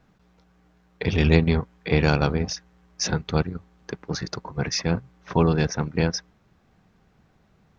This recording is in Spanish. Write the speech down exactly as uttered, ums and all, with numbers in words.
El Helenio era a la vez santuario, depósito comercial, foro de asambleas.